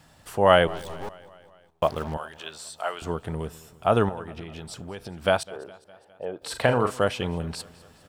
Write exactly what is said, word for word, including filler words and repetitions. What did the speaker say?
before I was with Butler Mortgages, I was working with other mortgage agents with investors. It's kind of refreshing when